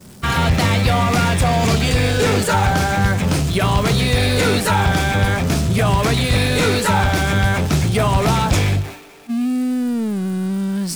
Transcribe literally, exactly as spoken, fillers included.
That you're a total user. You're a user. You're a user. You're a